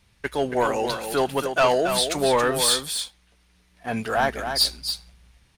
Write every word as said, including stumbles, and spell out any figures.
world filled with elves, dwarves, and dragons.